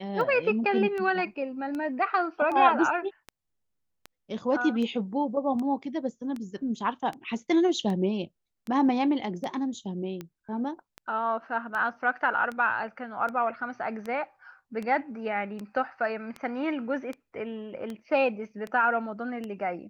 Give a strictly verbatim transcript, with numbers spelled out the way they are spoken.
اوعي آه ممكن تتكلمي ولا يكون- كلمة، المداحة بتتفرجي آه على الأرض. بصي، اخواتي اه. بيحبوه بابا وماما كده، بس انا بالذات مش عارفه، حسيت ان انا مش فاهماه. مهما يعمل اجزاء انا مش فاهماه، فاهمه. اه فاهمة، انا اتفرجت على اربع، كانوا اربع ولا خمس اجزاء، بجد يعني تحفة، يعني مستنيين الجزء الت- ال- السادس بتاع رمضان اللي جاي.